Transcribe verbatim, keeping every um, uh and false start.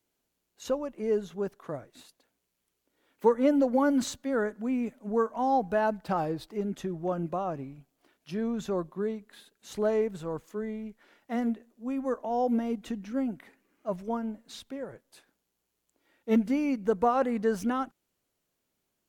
So it is with Christ. For in the one Spirit we were all baptized into one body, Jews or Greeks, slaves or free, and we were all made to drink of one Spirit. Indeed, the body does not